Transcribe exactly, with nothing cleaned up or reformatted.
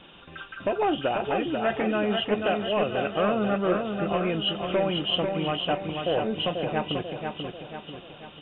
What was that? I didn't recognize what that was. I don't remember the audience throwing something like that before. Something happened.